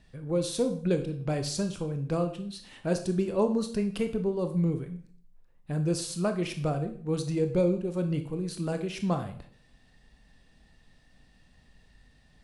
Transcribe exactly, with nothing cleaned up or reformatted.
It was so bloated by sensual indulgence as to be almost incapable of moving, and this sluggish body was the abode of an equally sluggish mind.